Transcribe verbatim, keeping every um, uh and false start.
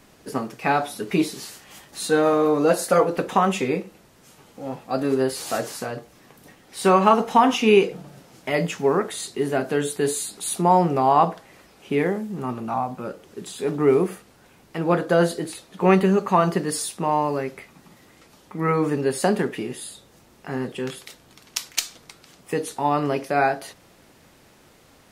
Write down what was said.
It's not the caps, the pieces. So let's start with the ponchi. Well, I'll do this side to side. So how the ponchi edge works is that there's this small knob here, not a knob, but it's a groove. And what it does, it's going to hook onto this small like groove in the centerpiece, and it just fits on like that.